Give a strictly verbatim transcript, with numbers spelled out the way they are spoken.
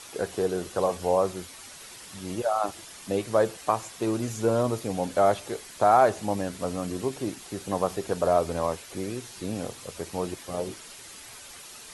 aquelas, aquelas vozes de I A, meio que vai pasteurizando, assim, eu acho que tá esse momento, mas não digo que, que isso não vai ser quebrado, né? Eu acho que sim, a tecnologia vai